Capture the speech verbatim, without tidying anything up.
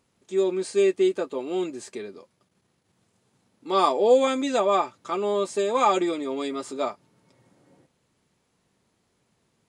先を見据えていたと思うんですけれど、まあオーワンビザは可能性はあるように思いますが、